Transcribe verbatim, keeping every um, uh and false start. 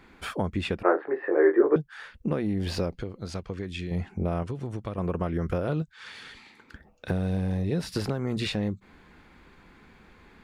w opisie transmisji na YouTube, no i w zapowiedzi na w w w kropka paranormalium kropka p l. Jest z nami dzisiaj